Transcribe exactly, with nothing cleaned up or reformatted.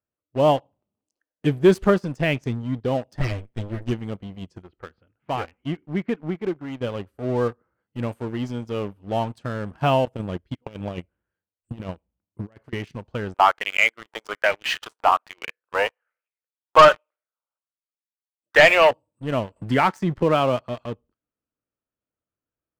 Well, if this person tanks and you don't tank, then you're giving up E V to this person. Fine. Yeah. We could we could agree that like for you know for reasons of long term health and like people and like you know recreational players not getting angry, things like that, we should just not do it, right? But Daniel, you know, Deoxy put out a, a,